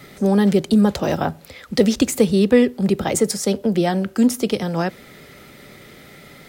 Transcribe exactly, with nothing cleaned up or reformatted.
Wohnen wird immer teurer. Und der wichtigste Hebel, um die Preise zu senken, wären günstige Erneuerbare.